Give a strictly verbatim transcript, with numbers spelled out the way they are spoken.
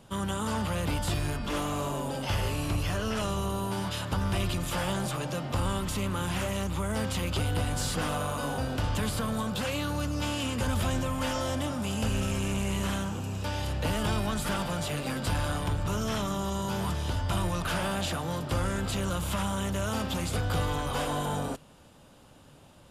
I'm ready to blow. Hey, hello, I'm making friends with the bugs in my head. We're taking it slow. There's someone playing with me, gonna find the real enemy. And I won't stop until you're down below. I will crash, I will burn till I find a place to call home.